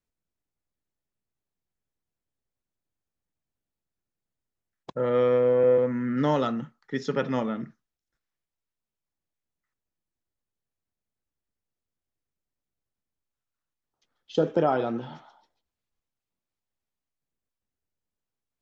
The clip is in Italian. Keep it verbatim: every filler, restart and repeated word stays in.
Uh, Nolan, Christopher Nolan. Shutter Island.